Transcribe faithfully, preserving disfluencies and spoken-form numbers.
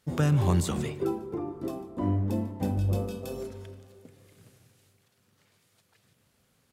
Beim Honsowi.